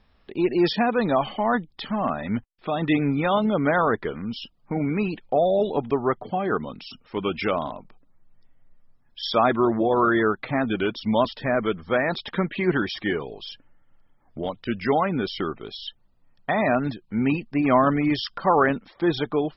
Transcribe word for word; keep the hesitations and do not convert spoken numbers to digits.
It is having a hard time finding young Americans who meet all of the requirements for the job. Cyber warrior candidates must have advanced computer skills, want to join the service, and meet the Army's current physical